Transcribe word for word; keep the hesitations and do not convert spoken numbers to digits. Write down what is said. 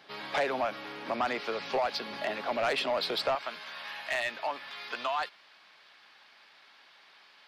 paid all my, my money for the flights and, and accommodation, all that sort of stuff, and, and on the night